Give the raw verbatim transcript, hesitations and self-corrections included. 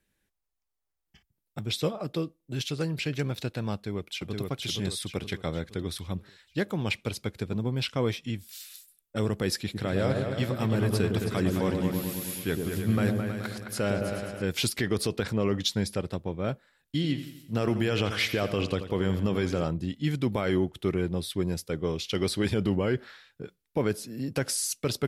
A wiesz co, a to jeszcze zanim przejdziemy w te tematy web trzy, bo to faktycznie jest super ciekawe, jak tego słucham. Jaką masz perspektywę? No bo mieszkałeś i w europejskich krajach, i w Ameryce, i w Kalifornii, w, jakby w Mekce, wszystkiego co technologiczne i startupowe, i na rubieżach świata, że tak powiem, w Nowej Zelandii, i w Dubaju, który no, słynie z tego, z czego słynie Dubaj. Powiedz, i tak z perspektywy